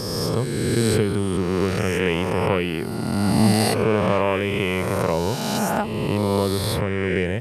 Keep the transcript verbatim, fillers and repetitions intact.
poi le parole che trovo in modo che suonino bene.